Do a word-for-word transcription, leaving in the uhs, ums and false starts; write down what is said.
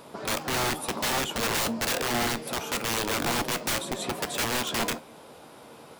Tagliò il seccone sulle labbra e iniziò a sorridere, mentre i passi si facevano sempre